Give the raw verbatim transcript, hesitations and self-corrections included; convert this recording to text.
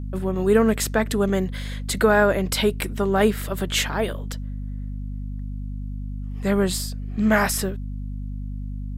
of women. We don't expect women to go out and take the life of a child. There was massive